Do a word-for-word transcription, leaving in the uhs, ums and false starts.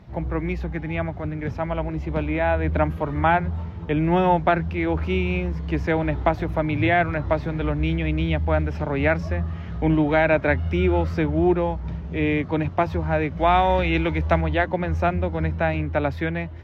compromisos que teníamos cuando ingresamos a la municipalidad de transformar el nuevo Parque O'Higgins, que sea un espacio familiar, un espacio donde los niños y niñas puedan desarrollarse, un lugar atractivo, seguro, eh, con espacios adecuados, y es lo que estamos ya comenzando con estas instalaciones